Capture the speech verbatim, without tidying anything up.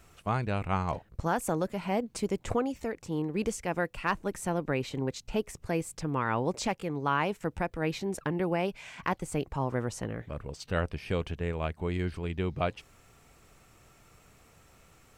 Find out how. Plus, a look ahead to the twenty thirteen Rediscover Catholic Celebration, which takes place tomorrow. We'll check in live for preparations underway at the Saint Paul River Center. But we'll start the show today like we usually do, Butch.